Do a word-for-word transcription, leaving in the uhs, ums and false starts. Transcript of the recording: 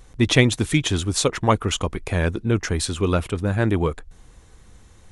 They changed the features with such microscopic care that no traces were left of their handiwork.